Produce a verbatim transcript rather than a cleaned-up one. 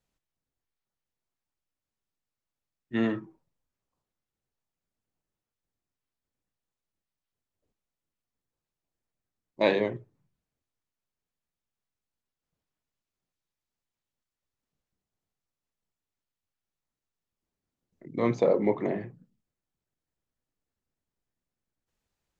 امم. ايوه. عندهم سبب مقنع يعني.